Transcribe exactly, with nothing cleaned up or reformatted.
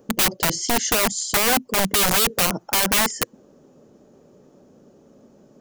comporte six chansons composées par Harris